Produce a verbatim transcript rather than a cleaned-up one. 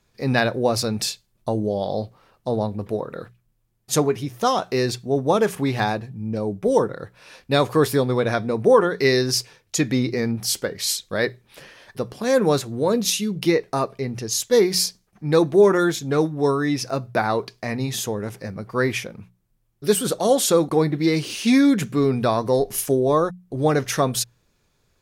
in that it wasn't a wall along the border. So what he thought is, well, what if we had no border? Now, of course, the only way to have no border is to be in space, right? The plan was once you get up into space, no borders, no worries about any sort of immigration. This was also going to be a huge boondoggle for one of Trump's